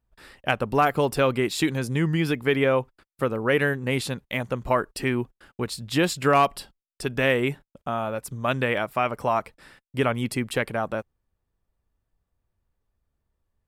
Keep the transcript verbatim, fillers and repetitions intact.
at the Black Hole Tailgate shooting his new music video for the Raider Nation Anthem Part two, which just dropped today. Uh, that's Monday at five o'clock. Get on YouTube, check it out. That